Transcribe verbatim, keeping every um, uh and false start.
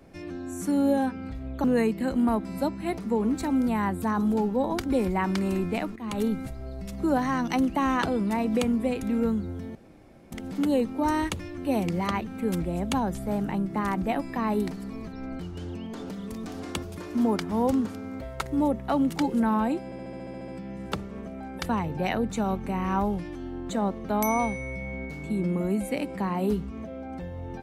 Xưa, có người thợ mộc dốc hết vốn trong nhà ra mua gỗ để làm nghề đẽo cày. Cửa hàng anh ta ở ngay bên vệ đường. Người qua, kẻ lại thường ghé vào xem anh ta đẽo cày. Một hôm, một ông cụ nói: phải đẽo cho cao, cho to thì mới dễ cày.